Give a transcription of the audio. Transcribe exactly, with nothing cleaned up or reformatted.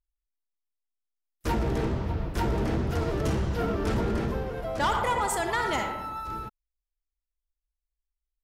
doctor அம்மா சொன்னாங்க